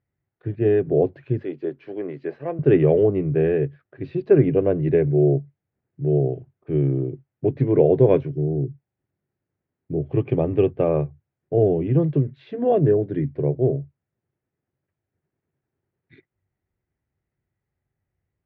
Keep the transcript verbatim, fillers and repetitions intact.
그게 뭐 어떻게 해서 이제 죽은 이제 사람들의 영혼인데 그게 실제로 일어난 일에 뭐 뭐 그 모티브를 얻어 가지고 뭐 그렇게 만들었다. 어 이런 좀 심오한 내용들이 있더라고.